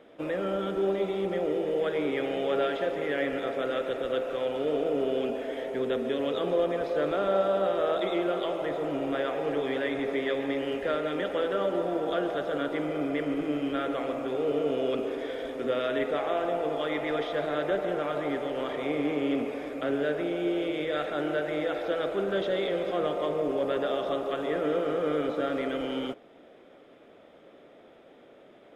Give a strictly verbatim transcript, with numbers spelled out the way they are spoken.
من دونه من ولي ولا شفيع أفلا تتذكرون يدبر الأمر من السماء إلى الأرض ثم يعود إليه في يوم كان مقداره ألف سنة مما تعدون ذلك عالم الغيب والشهادة العزيز الرحيم الذي الذي أحسن كل شيء خلقه وبدأ خلق الإنسان من